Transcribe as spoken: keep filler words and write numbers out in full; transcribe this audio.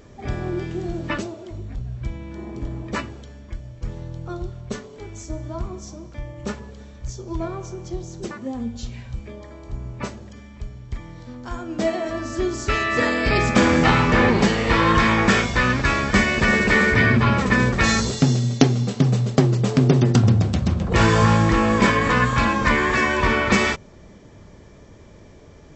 Oh, it's so lonesome, so lonesome just without you. I miss the sweet taste of